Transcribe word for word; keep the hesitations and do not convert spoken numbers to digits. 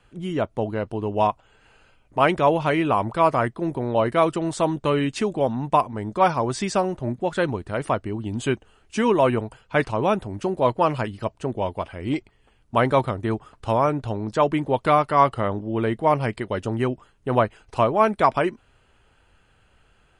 醫日報嘅報道話，馬英九喺南加大公共外交中心對超過五百名該校師生同國際媒體發表演說，主要內容係台灣同中國嘅關係以及中國嘅崛起。馬英九強調，台灣同周邊國家加強互利關係極為重要，因為台灣夾喺